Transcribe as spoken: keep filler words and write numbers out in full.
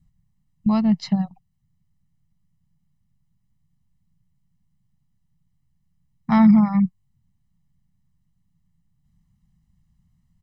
बहुत अच्छा है। हाँ हाँ।